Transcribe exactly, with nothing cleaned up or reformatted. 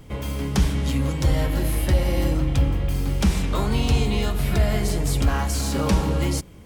You will never fail. Only in your presence my soul is